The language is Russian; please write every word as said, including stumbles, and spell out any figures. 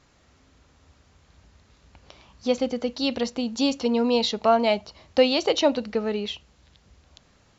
если ты такие простые действия не умеешь выполнять то есть о чем тут говоришь